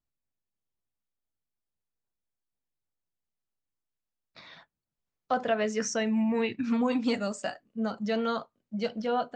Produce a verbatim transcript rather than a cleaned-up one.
Otra vez, yo soy muy, muy miedosa. No, yo no, yo, yo